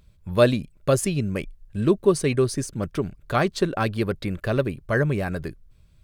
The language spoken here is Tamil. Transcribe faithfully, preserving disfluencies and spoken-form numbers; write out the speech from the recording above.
வலி, பசியின்மை, லுகோசைடோசிஸ் மற்றும் காய்ச்சல் ஆகியவற்றின் கலவை பழமையானது.